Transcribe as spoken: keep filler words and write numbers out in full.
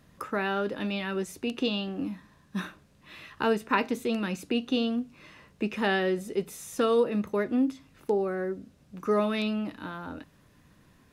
crowd. I mean, I was speaking, I was practicing my speaking because it's so important for growing uh,